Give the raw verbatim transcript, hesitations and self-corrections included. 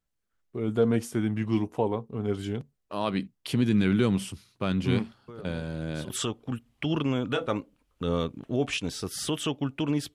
Böyle demek istediğin bir grup falan önereceğin. Abi kimi dinle biliyor musun? Bence Hı. Э, Ee, Социокультурная, да, там э, общность, со- социокультурный